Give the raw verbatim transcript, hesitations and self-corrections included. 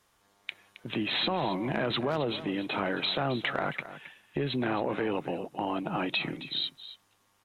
The song, as well as the entire soundtrack, is now available on iTunes.